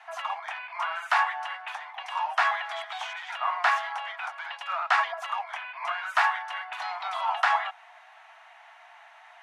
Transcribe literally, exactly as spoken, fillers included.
Komm in meine Suite, bin King und rauch Weed. Ich bin Schnee am Ziehen, wieder Delta eins. Komm in meine Suite, bin King und rauch Weed.